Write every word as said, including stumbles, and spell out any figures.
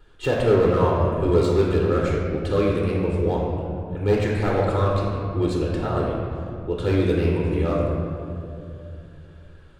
Chateau Renaud, who has lived in Russia, will tell you the name of one, and Major Cavalcanti, who is an Italian, will tell you the name of the other.